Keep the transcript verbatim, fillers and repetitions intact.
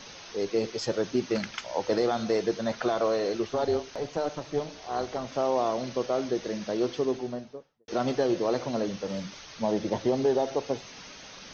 eh, que, que se repiten o que deban de, de tener claro el usuario. Esta adaptación ha alcanzado a un total de treinta y ocho documentos de trámites habituales con el ayuntamiento. Modificación de datos personales